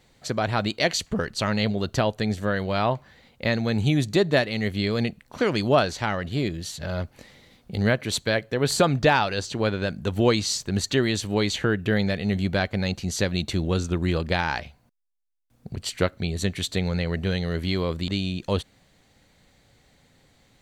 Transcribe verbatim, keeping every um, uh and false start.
Talks about how the experts aren't able to tell things very well. And when Hughes did that interview, and it clearly was Howard Hughes, uh, in retrospect, there was some doubt as to whether the, the voice, the mysterious voice heard during that interview back in nineteen seventy-two was the real guy, which struck me as interesting when they were doing a review of the... the